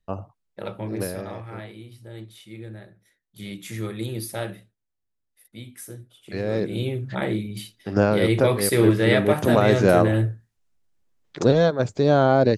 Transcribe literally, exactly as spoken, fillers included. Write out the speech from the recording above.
Ah, Aquela convencional é, raiz da antiga, né? De tijolinho, sabe? Fixa, é, tijolinho, raiz. E não, eu aí qual que também, eu você usa? Aí é prefiro muito mais apartamento, ela. né? É, mas tem a área